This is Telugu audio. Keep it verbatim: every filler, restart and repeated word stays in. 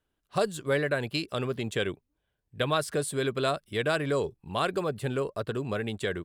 హజ్ వెళ్లడానికి అనుమతించారు. డమాస్కస్ వెలుపల ఎడారిలో మార్గమధ్యంలో అతడు మరణించాడు.